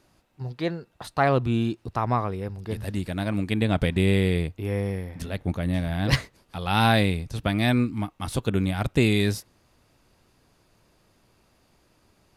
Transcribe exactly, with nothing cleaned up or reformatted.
mungkin style lebih utama kali ya mungkin. Ya, tadi karena kan mungkin dia nggak pede, yeah. jelek mukanya kan, alay, terus pengen ma- masuk ke dunia artis.